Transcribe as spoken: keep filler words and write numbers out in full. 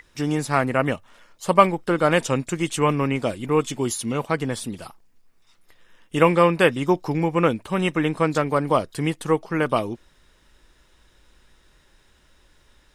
중인 사안이라며 서방국들 간의 전투기 지원 논의가 이루어지고 있음을 확인했습니다. 이런 가운데 미국 국무부는 토니 블링컨 장관과 드미트로 쿨레바